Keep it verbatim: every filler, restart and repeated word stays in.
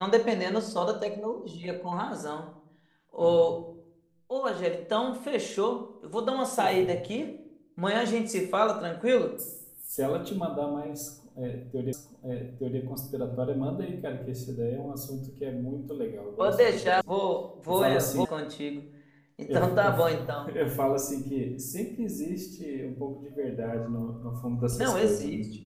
não dependendo só da tecnologia, com razão. Ô, ô, Rogério, então fechou. Eu vou dar uma saída aqui. Amanhã a gente se fala, tranquilo? Se ela te mandar mais é, teoria, é, teoria conspiratória, manda aí, cara, que esse daí é um assunto que é muito legal. Pode deixar, vou, vou, eu assim, vou contigo. Então eu, tá bom, então. Eu falo assim que sempre existe um pouco de verdade no, no fundo dessas coisas. Não, existe.